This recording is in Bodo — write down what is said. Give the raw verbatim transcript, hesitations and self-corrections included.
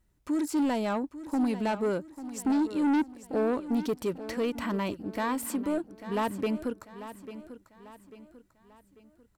पुर जिल्लायाव खमैब्लाबो स्नि इउनिट अ नेगेटिभ थै थानाय गासिबो ब्लाड बेंकफोरखौ